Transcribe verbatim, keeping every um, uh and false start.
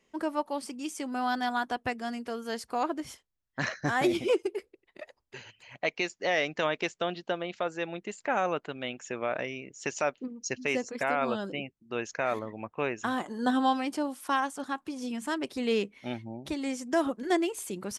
Nunca vou conseguir se o meu anel lá tá pegando em todas as cordas. Aí, É que, é, então é questão de também fazer muita escala também, que você vai, você sabe, você se fez escala, acostumando. sim, estudou escala, alguma coisa? Ah, normalmente eu faço rapidinho, sabe aquele, Uhum. aqueles, do... não é nem cinco,